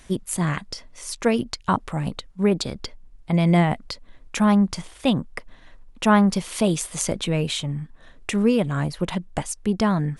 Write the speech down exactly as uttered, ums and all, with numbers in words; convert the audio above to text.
It sat, straight, upright, rigid, and inert, trying to think, trying to face the situation, to realize what had best be done.